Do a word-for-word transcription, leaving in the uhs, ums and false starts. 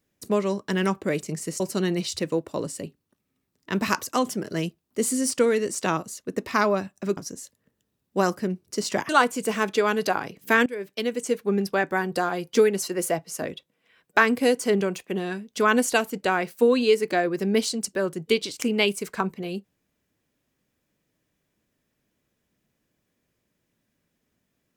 model and an operating system built on initiative or policy. And perhaps ultimately, this is a story that starts with the power of a Welcome to Strat. Delighted to have Joanna Dye, founder of innovative women's wear brand Dye, join us for this episode. Banker turned entrepreneur, Joanna started Dye four years ago with a mission to build a digitally native company